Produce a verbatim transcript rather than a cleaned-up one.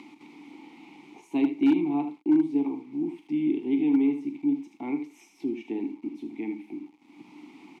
Seitdem hat unser Wufti regelmäßig mit Angstzuständen zu kämpfen.